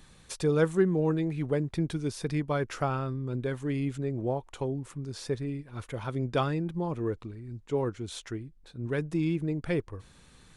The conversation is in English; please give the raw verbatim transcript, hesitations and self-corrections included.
Still every morning he went into the city by tram, and every evening walked home from the city after having dined moderately in George's Street and read the evening paper.